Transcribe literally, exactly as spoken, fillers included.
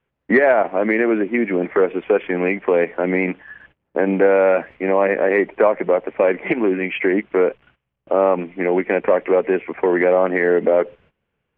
Yeah, I mean, it was a huge win for us, especially in league play. I mean, and, uh, you know, I, I hate to talk about the five-game losing streak, but, um, you know, we kind of talked about this before we got on here about,